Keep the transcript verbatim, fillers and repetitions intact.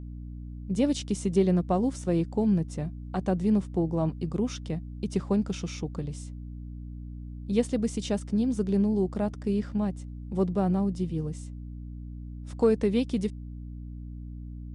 Девочки сидели на полу в своей комнате, отодвинув по углам игрушки, и тихонько шушукались. Если бы сейчас к ним заглянула украдкой их мать, вот бы она удивилась. В кои-то веки девчонки